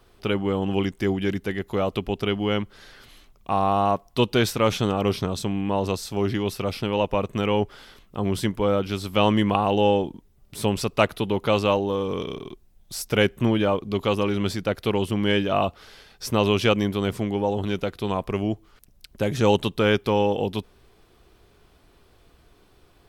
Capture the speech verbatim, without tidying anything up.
potrebuje on voliť tie údery tak, ako ja to potrebujem. A toto je strašne náročné. Ja som mal za svoj život strašne veľa partnerov a musím povedať, že z veľmi málo som sa takto dokázal stretnúť a dokázali sme si takto rozumieť a snad so žiadnym to nefungovalo hneď takto na prvú. Takže o toto je to... O to...